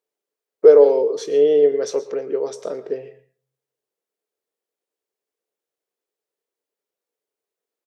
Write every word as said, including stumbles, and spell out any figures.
Pero sí me sorprendió bastante.